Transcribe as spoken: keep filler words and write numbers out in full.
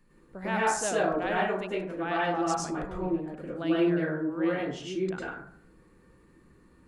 Perhaps so, but I don't think if I had lost my pony, I could have lain there and grin as you've done.